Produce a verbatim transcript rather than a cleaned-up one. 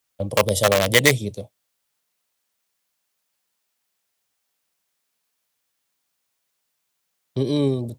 Yang profesional aja deh gitu. Mhm,